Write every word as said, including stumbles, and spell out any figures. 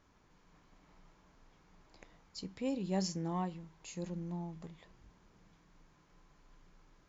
теперь я знаю чернобыль